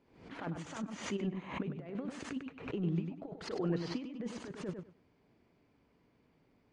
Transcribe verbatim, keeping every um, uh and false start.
van Sandsteen met Duiwelspiek en Liekop se ondersteunende spitse